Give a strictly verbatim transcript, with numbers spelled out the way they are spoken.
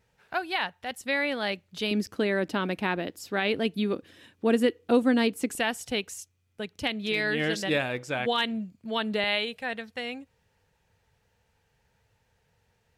Oh, yeah. That's very like James Clear Atomic Habits, right? Like you, what is it? Overnight success takes like ten years, ten years and then yeah, exactly. one, one day kind of thing.